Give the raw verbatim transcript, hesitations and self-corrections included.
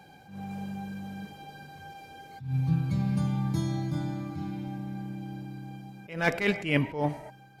En aquel tiempo